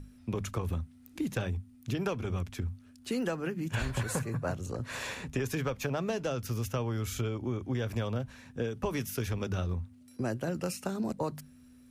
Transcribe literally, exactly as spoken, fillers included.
Boczkowa. Witaj. Dzień dobry, babciu. Dzień dobry, witam wszystkich bardzo. Ty jesteś, babcia, na medal, co zostało już u- ujawnione. E, powiedz coś o medalu. Medal dostałam od